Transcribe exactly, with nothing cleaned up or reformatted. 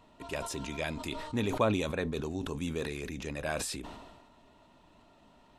piazze giganti nelle quali avrebbe dovuto vivere e rigenerarsi.